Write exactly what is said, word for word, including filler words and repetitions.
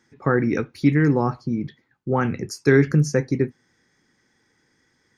Party of Peter Lougheed won its third consecutive